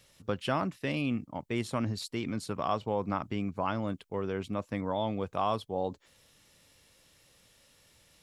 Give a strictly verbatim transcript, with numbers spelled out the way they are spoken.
But Jon Fain, based on his statements of Oswald not being violent or there's nothing wrong with Oswald,